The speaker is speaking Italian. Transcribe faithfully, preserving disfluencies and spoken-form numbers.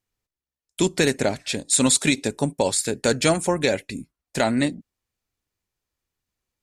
Tutte le tracce sono scritte e composte da John Fogerty, tranne